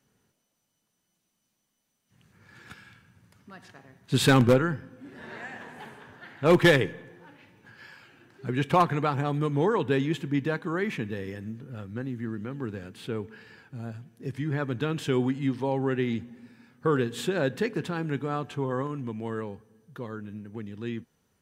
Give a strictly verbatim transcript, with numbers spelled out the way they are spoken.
Much better. Does it sound better? Okay. I was just talking about how Memorial Day used to be Decoration Day, and uh, many of you remember that. So uh, if you haven't done so, you've already heard it said, take the time to go out to our own memorial garden when you leave.